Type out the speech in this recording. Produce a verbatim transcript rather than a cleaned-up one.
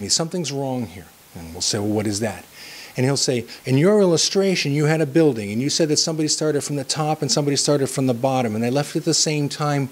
something's wrong here. And we'll say, well, what is that? And he'll say, in your illustration, you had a building, and you said that somebody started from the top and somebody started from the bottom, and they left at the same time.